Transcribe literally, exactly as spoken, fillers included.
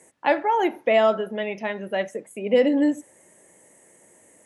I've probably failed as many times as I've succeeded in this